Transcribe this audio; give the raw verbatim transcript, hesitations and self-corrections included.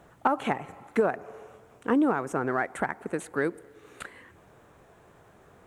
Okay, good. I knew I was on the right track with this group.